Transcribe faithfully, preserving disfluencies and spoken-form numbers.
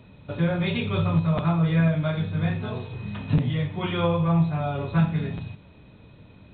La Ciudad de México estamos trabajando ya en varios eventos y en julio vamos a Los Ángeles.